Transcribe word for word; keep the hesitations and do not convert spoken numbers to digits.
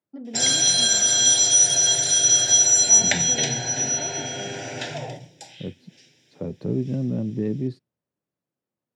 Ne bileyim. Evet. Tabii, tabii canım ben B bir